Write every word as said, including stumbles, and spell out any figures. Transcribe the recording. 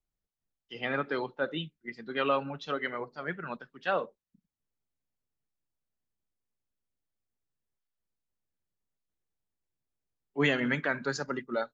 ¿Qué género te gusta a ti? Porque siento que he hablado mucho de lo que me gusta a mí, pero no te he escuchado. Uy, a mí me encantó esa película.